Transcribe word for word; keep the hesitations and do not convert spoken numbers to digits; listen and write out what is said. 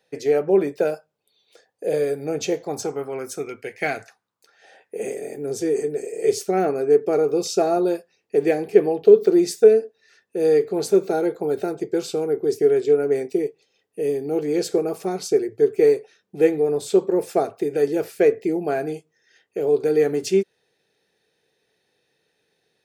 legge è abolita, eh, non c'è consapevolezza del peccato. Eh, non si, è strano ed è paradossale ed è anche molto triste eh, constatare come tante persone questi ragionamenti eh, non riescono a farseli perché vengono sopraffatti dagli affetti umani eh, o dalle amicizie.